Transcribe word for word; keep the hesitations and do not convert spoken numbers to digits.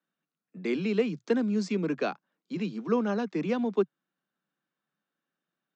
டெல்லில இத்தனை மியூசியம் இருக்கா? இது இவ்ளோ நாளா தெரியாம போச்சு.